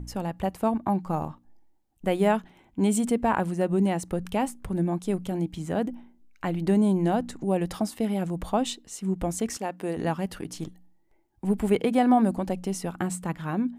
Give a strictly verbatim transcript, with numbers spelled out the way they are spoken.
sur la plateforme Anchor. D'ailleurs, n'hésitez pas à vous abonner à ce podcast pour ne manquer aucun épisode, à lui donner une note ou à le transférer à vos proches si vous pensez que cela peut leur être utile. Vous pouvez également me contacter sur Instagram,